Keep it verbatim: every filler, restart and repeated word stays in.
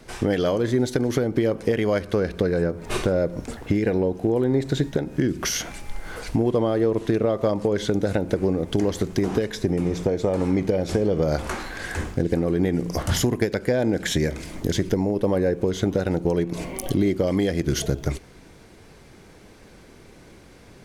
Meillä oli siinä sitten useampia eri vaihtoehtoja ja tämä hiirenloukku oli niistä sitten yksi. Muutamaa jouduttiin raakaan pois sen tähden, että kun tulostettiin teksti, niin niistä ei saanut mitään selvää. Eli ne oli niin surkeita käännöksiä ja sitten muutama jäi pois sen tähden, kun oli liikaa miehitystä.